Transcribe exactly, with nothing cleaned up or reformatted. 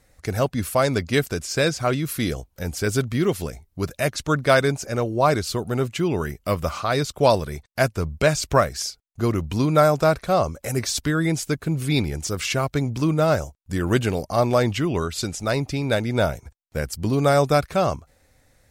can help you find the gift that says how you feel and says it beautifully, with expert guidance and a wide assortment of jewelry of the highest quality at the best price. Go to Blue Nile dot com and experience the convenience of shopping Blue Nile, the original online jeweler since nineteen ninety-nine. That's Blue Nile dot com.